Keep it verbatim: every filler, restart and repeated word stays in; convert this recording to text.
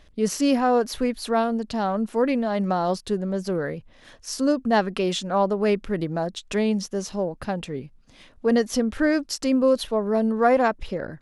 You see how it sweeps round the town, forty-nine miles to the Missouri. Sloop navigation all the way pretty much drains this whole country. When it's improved, steamboats will run right up here.